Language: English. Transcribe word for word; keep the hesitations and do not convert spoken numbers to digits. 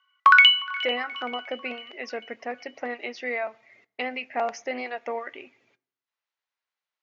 Dam Hamat Kabim is a protected plant Israel and the Palestinian Authority.